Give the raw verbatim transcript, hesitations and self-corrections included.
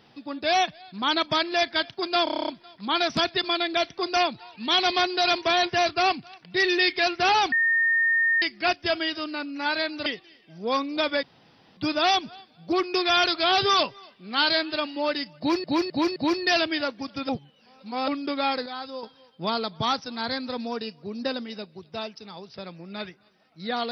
అనుకుంటే మన బండ్లే కట్టుకుందాం, మన సత్తి మనం కట్టుకుందాం, మనమందరం బయలుదేరుదాం, ఢిల్లీకి వెళ్దాం. గద్దె మీద ఉన్న నరేంద్ర వంగబెట్టుదాం. గుండుగాడు కాదు, నరేంద్ర మోడీ గుండెల మీద గుద్దుదాం. మా గుండుగాడు కాదు, వాళ్ళ బాస్ నరేంద్ర మోడీ గుండెల మీద గుద్దాల్సిన అవసరం ఉన్నది. ఇవాళ